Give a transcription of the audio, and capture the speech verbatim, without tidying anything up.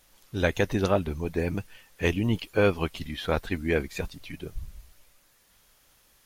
La cathédrale de Modène est l'unique œuvre qui lui soit attribuée avec certitude.